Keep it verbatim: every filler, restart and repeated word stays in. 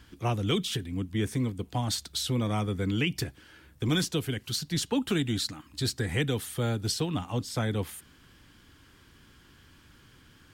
rather load shedding would be a thing of the past sooner rather than later. The Minister of Electricity spoke to Radio Islam just ahead of uh, the SONA outside of